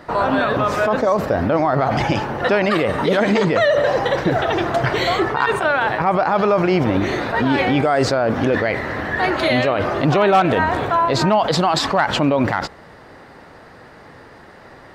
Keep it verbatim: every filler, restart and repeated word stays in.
Fuck it off then. Don't worry about me. Don't need it. You don't need it. That's all right. Have a, have a lovely evening. You, you guys, uh, you look great. Thank you. Enjoy. Enjoy London. It's not, it's not a scratch on Doncaster.